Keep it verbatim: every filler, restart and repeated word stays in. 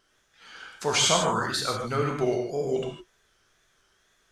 For summaries of notable old